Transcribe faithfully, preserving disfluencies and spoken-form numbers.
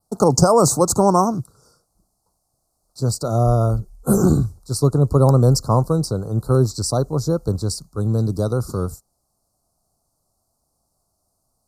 Michael, tell us what's going on. Just, uh, just looking to put on a men's conference and encourage discipleship and just bring men together for